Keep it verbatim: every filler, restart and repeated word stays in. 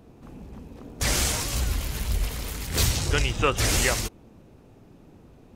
跟你射程一样。